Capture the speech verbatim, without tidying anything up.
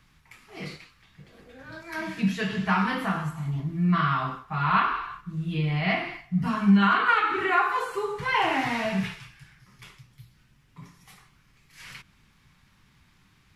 I przeczytamy całe zdanie. Małpa je banana. Brawo, super!